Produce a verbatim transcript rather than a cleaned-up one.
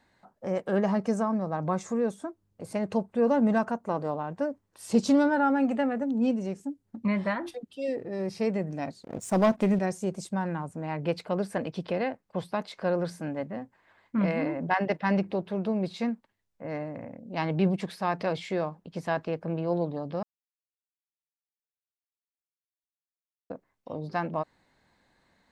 E, öyle herkes almıyorlar. Başvuruyorsun. E, seni topluyorlar, mülakatla alıyorlardı. Seçilmeme rağmen gidemedim. Niye diyeceksin? Neden? Çünkü e, şey dediler. Sabah dedi dersi yetişmen lazım. Eğer geç kalırsan iki kere kurstan çıkarılırsın dedi. Hı hı. E, ben de Pendik'te oturduğum için e, yani bir buçuk saati aşıyor. iki saate yakın bir yol oluyordu. O yüzden